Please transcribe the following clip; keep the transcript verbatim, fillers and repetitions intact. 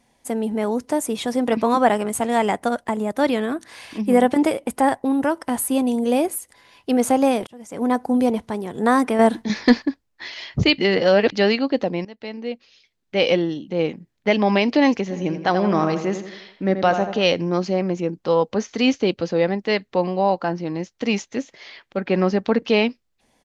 en mis me gustas y yo siempre pongo para que me salga aleato- aleatorio, ¿no? Y de Ujú. repente está un rock así en inglés y me sale, yo qué sé, una cumbia en español, nada que ver. Sí, de- ahora yo digo que también depende de el- de- del momento en el que se sienta uno. A veces me pasa que, no sé, me siento pues triste y pues obviamente pongo canciones tristes porque no sé por qué.